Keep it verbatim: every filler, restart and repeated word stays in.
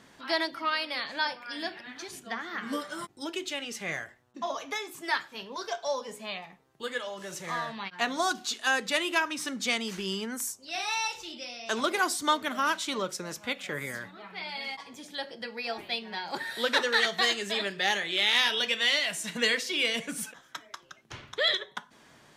I'm gonna cry now. Like, look, just that. Look, look at Jenny's hair. Oh, that's nothing. Look at Olga's hair. Look at Olga's hair. Oh my God. And look, uh, Jenny got me some Jenny beans. Yeah, she did. And look at how smoking hot she looks in this picture here. Okay. Just look at the real thing, though. Look at the real thing is even better. Yeah, look at this. There she is.